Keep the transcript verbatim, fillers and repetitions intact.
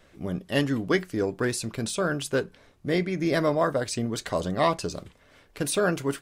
when Andrew Wakefield raised some concerns that maybe the M M R vaccine was causing autism, concerns which